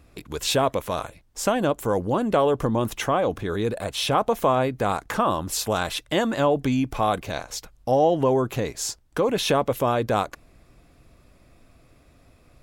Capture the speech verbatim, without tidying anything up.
with Shopify. Sign up for a one dollar per month trial period at shopify.com slash MLB podcast. All lowercase. Go to Shopify dot com.